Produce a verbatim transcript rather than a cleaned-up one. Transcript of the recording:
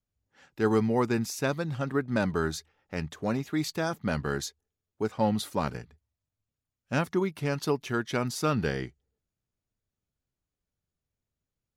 There were more than seven hundred members and twenty-three staff members with homes flooded. After we canceled church on Sunday,